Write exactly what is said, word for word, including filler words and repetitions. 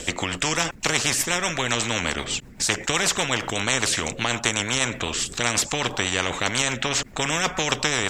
y cultura registraron buenos números. Sectores como el comercio, mantenimientos, transporte y alojamientos, con un aporte de